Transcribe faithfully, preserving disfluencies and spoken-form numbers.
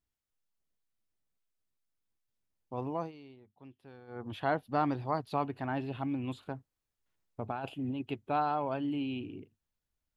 والله كنت مش عارف بعمل، واحد صاحبي كان عايز يحمل نسخة، فبعت لي اللينك بتاعها وقال لي